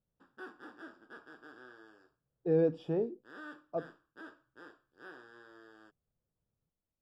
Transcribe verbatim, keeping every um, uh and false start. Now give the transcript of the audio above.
Evet şey. At-